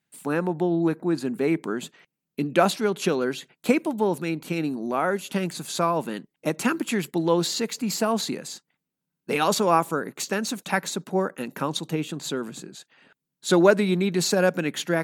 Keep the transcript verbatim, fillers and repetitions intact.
flammable liquids and vapors, industrial chillers capable of maintaining large tanks of solvent at temperatures below sixty Celsius. They also offer extensive tech support and consultation services. So whether you need to set up and extract